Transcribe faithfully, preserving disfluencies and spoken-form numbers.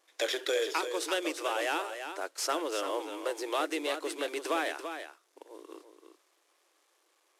Takže to je, ako to je, sme my dvaja, tak samozrejme, medzi mladými, ako sme my dvaja.